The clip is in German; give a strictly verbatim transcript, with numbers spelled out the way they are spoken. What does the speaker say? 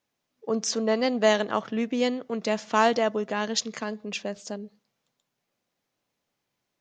Und zu nennen wären auch Libyen und der Fall der bulgarischen Krankenschwestern.